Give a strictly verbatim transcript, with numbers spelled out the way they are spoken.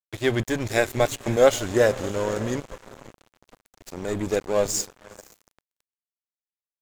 here we didn't have much commercial yet, you know what I mean? So maybe that was